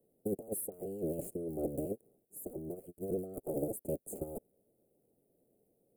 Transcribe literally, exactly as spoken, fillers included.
साई वैष्णो मन्दिर सम्बलपुरमा अवस्थित छ।